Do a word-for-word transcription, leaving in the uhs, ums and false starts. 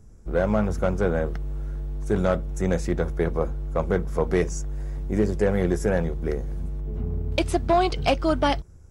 Rahman is concerned, I've still not seen a sheet of paper compared for bass. He just tell me you listen and you play. It's a point echoed by